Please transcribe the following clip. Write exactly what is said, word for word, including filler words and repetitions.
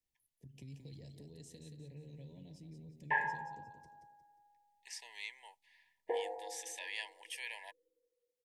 Porque dijo, ya tú puedes ser el guerrero dragón, así que vos tenés que hacer esto. Eso mismo. Y entonces sabía mucho, era una